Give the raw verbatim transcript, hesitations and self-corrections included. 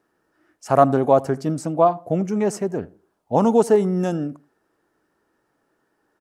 사람들과 들짐승과 공중의 새들, 어느 곳에 있는